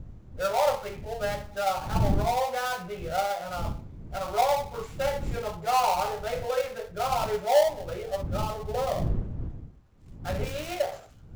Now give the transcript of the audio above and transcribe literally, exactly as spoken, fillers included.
There are a lot of people that uh, have a wrong idea and a, and a wrong perception of God, and they believe that God is only a God of love. And He is.